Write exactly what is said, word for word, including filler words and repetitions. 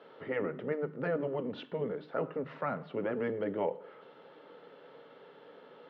parent. I mean, they're the wooden spoonist. How can France, with everything they got,